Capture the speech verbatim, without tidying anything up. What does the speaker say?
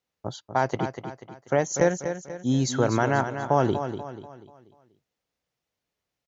Patrick Fraser y su hermana Holly.